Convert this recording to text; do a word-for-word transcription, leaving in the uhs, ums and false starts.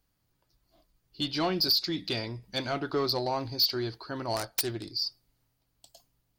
He joins a street gang and undergoes a long history of criminal activities.